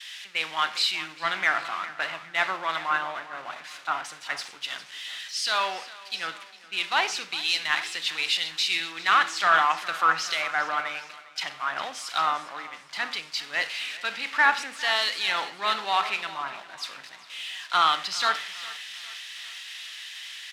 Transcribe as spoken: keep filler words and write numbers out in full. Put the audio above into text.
They want to run a marathon, but have never run a mile in their life uh, since high school gym. So, you know, the advice would be in that situation to not start off the first day by running ten miles, um, or even attempting to it, but perhaps instead, you know, run walking a mile, that sort of thing. Um, to start